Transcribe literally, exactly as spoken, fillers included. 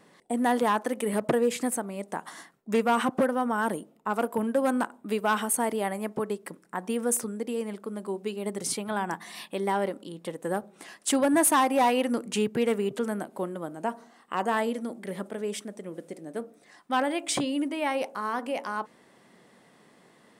എന്നാൽ രാത്രി ഗൃഹപ്രവേശന സമയത്ത് വിവാഹപ്പുടവ മാറി അവർ കൊണ്ടുവന്ന വിവാഹസാരി അണിഞ്ഞപ്പോഴേക്കും അതീവ സുന്ദരിയായി നിൽക്കുന്ന ഗോപികയുടെ ദൃശ്യങ്ങളാണ് എല്ലാവരും ഏറ്റെടുത്തത്. ചുവന്ന സാരി ആയിരുന്നു ജി പിയുടെ വീട്ടിൽ നിന്ന് കൊണ്ടുവന്നത്. അതായിരുന്നു ഗൃഹപ്രവേശനത്തിന് ഉടുത്തിരുന്നതും. വളരെ ക്ഷീണിതയായി ആകെ ആ